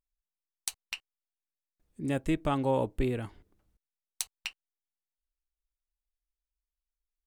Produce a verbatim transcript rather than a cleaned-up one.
Nyathi pango opira